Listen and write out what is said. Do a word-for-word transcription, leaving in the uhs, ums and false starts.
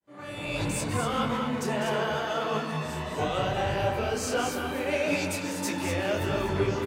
Rain's coming down, whatever's up, together we'll